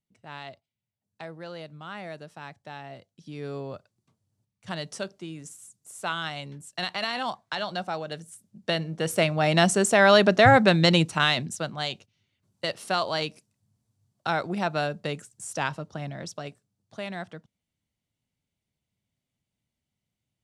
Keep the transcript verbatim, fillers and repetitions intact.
that I really admire the fact that you kind of took these signs, and and I don't I don't know if I would have been the same way necessarily, but there have been many times when like it felt like uh, we have a big staff of planners, like planner after